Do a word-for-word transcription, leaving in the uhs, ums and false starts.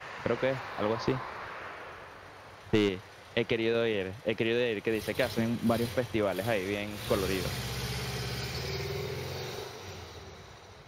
Creo que es algo así. Sí, he querido ir, he querido ir, que dice que hacen varios festivales ahí bien coloridos.